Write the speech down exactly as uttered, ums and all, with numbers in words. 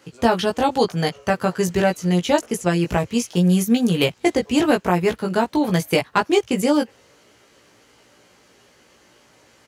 также отработаны, так как избирательные участки своей прописки не изменили. Это первая проверка готовности. Отметки делают